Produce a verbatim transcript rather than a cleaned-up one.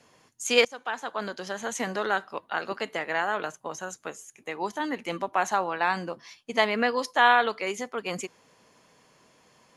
Sí, eso pasa cuando tú estás haciendo la co- algo que te agrada o las cosas pues que te gustan, el tiempo pasa volando. Y también me gusta lo que dices porque en sí